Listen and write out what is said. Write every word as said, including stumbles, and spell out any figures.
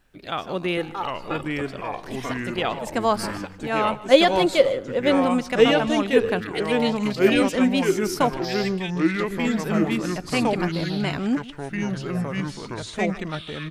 Ja, och det är ja, och det är ja, och det, det ska vara så. Ja. Nej, jag tänker jag vet inte om vi ska prata målgrupp kanske. Jag tänker om det finns en viss sorts det finns en viss jag tänker mig att det är män. Jag tänker mig att det är